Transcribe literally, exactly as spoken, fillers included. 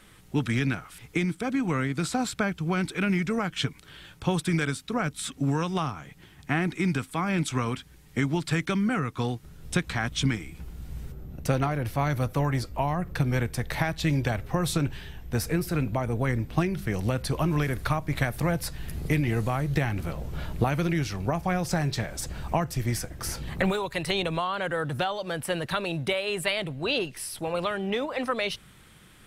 will be enough. In February, the suspect went in a new direction, posting that his threats were a lie, and in defiance wrote, "It will take a miracle to catch me." Tonight at five, authorities are committed to catching that person. This incident, by the way, in Plainfield led to unrelated copycat threats in nearby Danville. Live in the newsroom, Rafael Sanchez, R T V six. And we will continue to monitor developments in the coming days and weeks when we learn new information.